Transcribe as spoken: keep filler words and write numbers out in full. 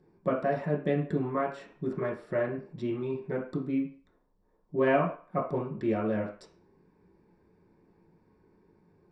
but I had been too much with my friend Jimmy not to be well upon the alert.